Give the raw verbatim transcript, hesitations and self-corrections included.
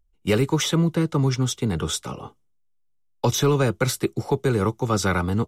jelikož se mu této možnosti nedostalo. Ocelové prsty uchopily Rockova za rameno